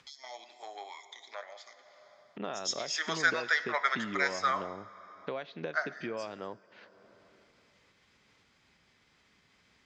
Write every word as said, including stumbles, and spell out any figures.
o kick normal, sabe? Não, não acho se que você não, não tem problema pior, de pressão... Não. Eu acho que não deve é, ser pior, não.